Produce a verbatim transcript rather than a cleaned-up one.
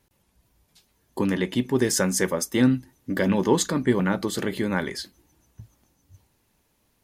Con el equipo de San Sebastián ganó dos campeonatos regionales.